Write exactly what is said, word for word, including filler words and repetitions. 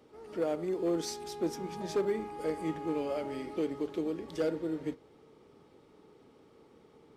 আমি ওর স্পেসিফিকেশন হিসেবেই ইটগুলো আমি তৈরি করতে বলি, যার উপরে